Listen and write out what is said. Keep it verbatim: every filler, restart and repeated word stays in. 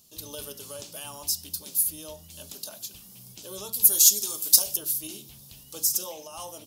delivered the right balance between feel and protection. They were looking for a shoe that would protect their feet, but still allow them